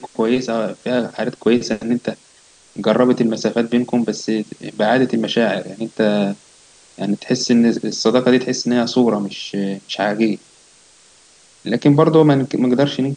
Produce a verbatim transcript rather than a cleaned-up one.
كويسة، فيها حاجات كويسة إن أنت جربت المسافات بينكم، بس بعادة المشاعر. يعني أنت يعني تحس إن الصداقة دي، تحس إن هي صورة مش مش حقيقية. لكن برضه ما نك- ما نقدرش